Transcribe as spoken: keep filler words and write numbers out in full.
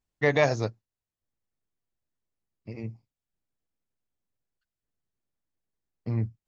حاجة جاهزة. مم. مم.